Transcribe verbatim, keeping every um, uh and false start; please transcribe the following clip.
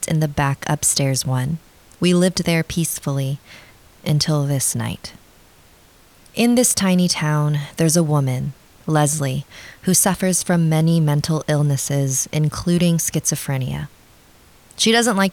in the back upstairs one. We lived there peacefully until this night. In this tiny town, there's a woman, Leslie, who suffers from many mental illnesses, including schizophrenia. She doesn't like